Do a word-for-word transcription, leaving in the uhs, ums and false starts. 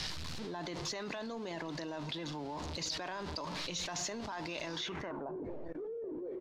La decembra numero de la revuo Esperanto estas senpage elŝutebla.